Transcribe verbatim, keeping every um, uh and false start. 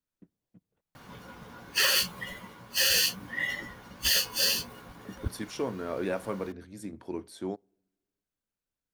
Im Prinzip schon, ja. Ja, vor allem bei den riesigen Produktionen.